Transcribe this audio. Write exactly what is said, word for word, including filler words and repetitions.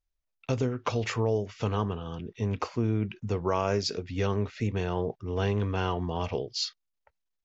Other cultural phenomenon include the rise of young female Langmao models.